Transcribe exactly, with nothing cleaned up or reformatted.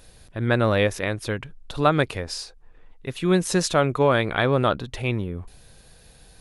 And Menelaus answered, Telemachus, if you insist on going, I will not detain you.